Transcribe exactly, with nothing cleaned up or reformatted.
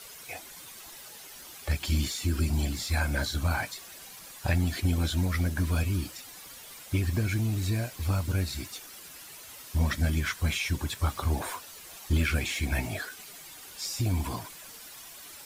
Такие силы нельзя назвать, о них невозможно говорить, их даже нельзя вообразить. Можно лишь пощупать покров, лежащий на них, символ.